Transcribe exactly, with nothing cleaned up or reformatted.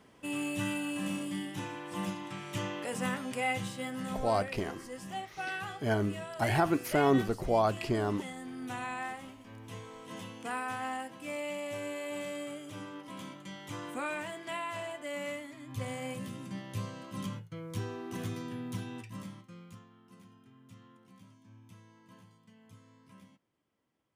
Quad cam. And I haven't found the quad cam